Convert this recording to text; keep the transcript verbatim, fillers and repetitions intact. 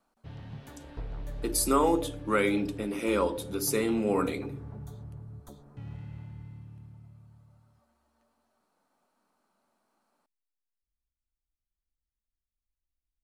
It snowed, rained, and hailed the same morning.